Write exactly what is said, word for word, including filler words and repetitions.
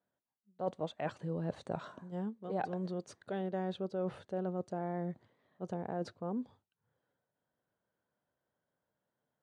Dat was echt heel heftig. Ja, want, ja. want wat kan je daar eens wat over vertellen wat daar, wat daar uitkwam?